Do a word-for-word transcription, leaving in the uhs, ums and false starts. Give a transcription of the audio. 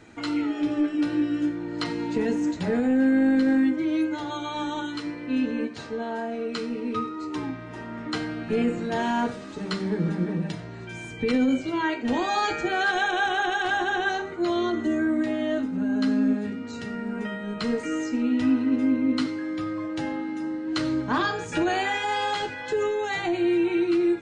Just turning on each light, his laughter spills like water from the river to the sea. I'm swept away